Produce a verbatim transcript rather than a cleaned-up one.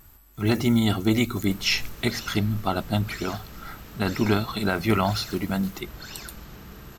Vladimir Velikovitch exprime par la peinture la douleur et la violence de l'humanité.